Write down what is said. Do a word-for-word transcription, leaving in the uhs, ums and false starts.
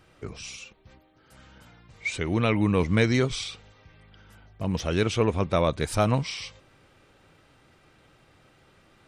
Según algunos medios, vamos, ayer solo faltaba Tezanos,